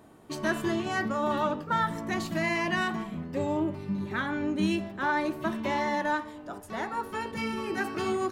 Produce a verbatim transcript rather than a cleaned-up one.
Das Leben gemacht hast schwerer, du, ich hab dich einfach gerne. Doch das Leben für dich, das braucht